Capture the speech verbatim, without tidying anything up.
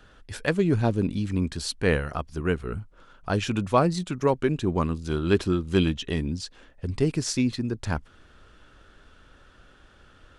If ever you have an evening to spare up the river, I should advise you to drop into one of the little village inns and take a seat in the tap.